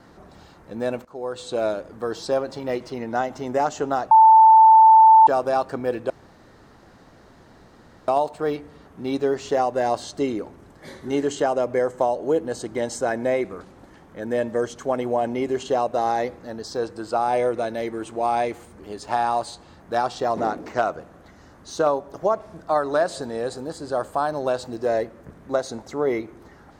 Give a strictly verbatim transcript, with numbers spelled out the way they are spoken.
And then, of course, uh, verse seventeen, eighteen, and nineteen, thou shalt not shall thou commit adultery, neither shalt thou steal, neither shalt thou bear false witness against thy neighbor. And then verse twenty-one, neither shalt thy, and it says, desire thy neighbor's wife, his house, thou shalt not covet. So what our lesson is, and this is our final lesson today, lesson three,